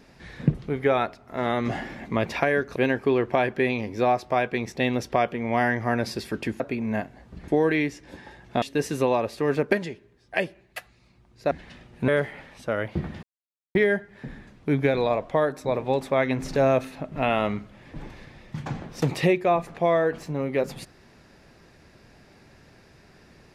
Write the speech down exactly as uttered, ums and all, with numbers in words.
We've got um, my tire, intercooler piping, exhaust piping, stainless piping, wiring harnesses for two beating at forties. Uh, this is a lot of storage. Up, Benji, hey, stop. And there, sorry. Here, we've got a lot of parts, a lot of Volkswagen stuff, um, some takeoff parts, and then we've got some.